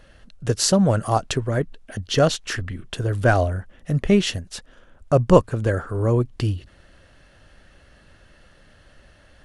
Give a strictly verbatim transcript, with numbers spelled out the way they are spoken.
that someone ought to write a just tribute to their valor and patience, a book of their heroic deeds.